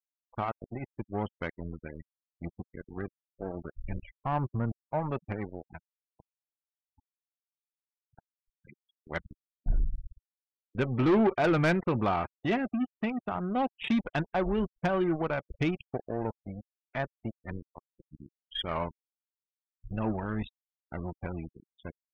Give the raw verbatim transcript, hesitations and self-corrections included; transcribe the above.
But at least it was back in the day. You could get rid of all the enchantments on the table. The blue elemental blast. Yeah, these things are not cheap, and I will tell you what I paid for all of these at the end of the video. So, no worries, I will tell you the exact